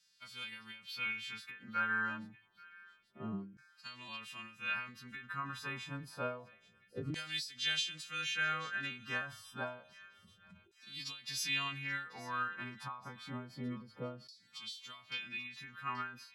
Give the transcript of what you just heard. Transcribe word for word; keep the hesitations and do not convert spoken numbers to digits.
I feel like every episode is just getting better, and um, having a lot of fun with it, having some good conversations. So if you have any suggestions for the show, any guests that you'd like to see on here, or any topics you want to see me discuss, just drop it in the YouTube comments.